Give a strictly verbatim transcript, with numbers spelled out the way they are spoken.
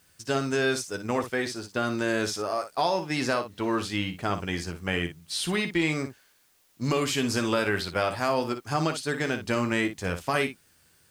has done this. The North Face has done this. Uh, all of these outdoorsy companies have made sweeping motions and letters about how the, how much they're going to donate to fight